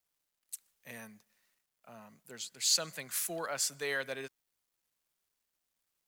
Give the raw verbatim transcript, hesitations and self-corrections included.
And um, there's there's something for us there that is